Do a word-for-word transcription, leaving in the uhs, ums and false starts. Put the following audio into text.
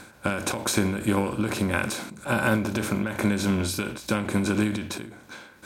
uh, toxin that you're looking at, and the different mechanisms that Duncan's alluded to.